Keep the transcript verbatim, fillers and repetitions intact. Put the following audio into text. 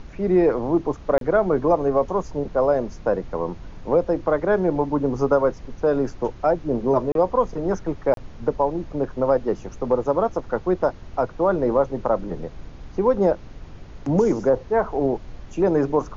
В эфире выпуск программы «Главный вопрос» с Николаем Стариковым. В этой программе мы будем задавать специалисту один главный вопрос и несколько дополнительных наводящих, чтобы разобраться в какой-то актуальной и важной проблеме. Сегодня мы в гостях у члена Изборского